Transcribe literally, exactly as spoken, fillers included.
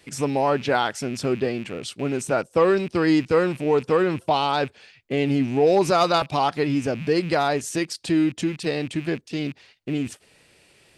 makes Lamar Jackson so dangerous. When it's that third and three, third and four, third and five, and he rolls out of that pocket. He's a big guy, six two, two ten, two fifteen, and he's